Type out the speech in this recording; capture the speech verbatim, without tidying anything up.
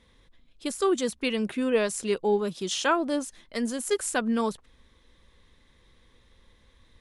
His soldiers peering curiously over his shoulders, and the six sub-nose